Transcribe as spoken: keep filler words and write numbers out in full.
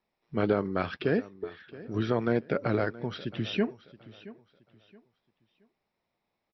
Madame Marquet, vous en êtes à la Constitution?